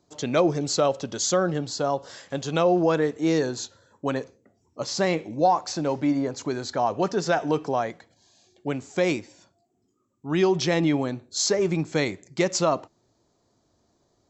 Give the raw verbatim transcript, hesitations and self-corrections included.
to know himself, to discern himself, and to know what it is when it, a saint walks in obedience with his God. What does that look like when faith, real, genuine, saving faith, gets up